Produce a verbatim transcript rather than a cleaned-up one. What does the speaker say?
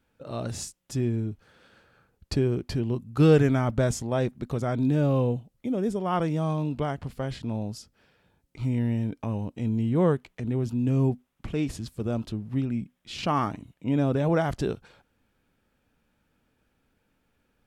us to to to look good in our best life, because I know, you know, there's a lot of young black professionals here in uh, in New York, and there was no places for them to really shine. You know, they would have to